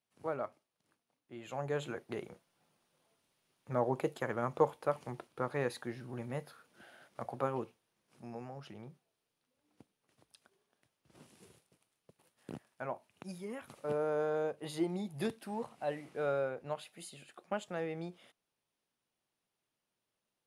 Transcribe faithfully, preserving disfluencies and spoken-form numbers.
Voilà, et j'engage le game. Ma roquette qui arrivait un peu en retard comparé à ce que je voulais mettre, enfin, comparé au, au moment où je l'ai mis. Alors, hier, euh, j'ai mis deux tours à... Euh, non, je sais plus si... Je, moi, je n'avais mis...